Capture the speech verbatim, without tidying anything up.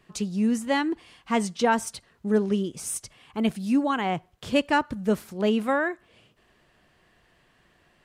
to use them has just released. And if you want to kick up the flavor,